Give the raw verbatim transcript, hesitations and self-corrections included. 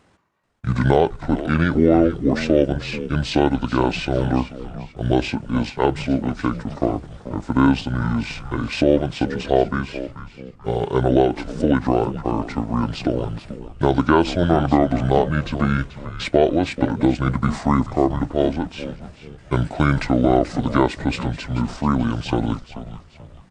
You do not put any oil or solvents inside of the gas cylinder unless it is absolutely caked with carbon. If it is, then you use a solvent such as Hobby's uh, and allow it to fully dry prior to reinstalling. Now, the gas cylinder on the barrel does not need to be spotless, but it does need to be free of carbon deposits and clean to allow for the gas piston to move freely inside of the